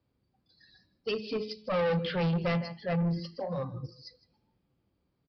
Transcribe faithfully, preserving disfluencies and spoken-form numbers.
This is poetry that transforms.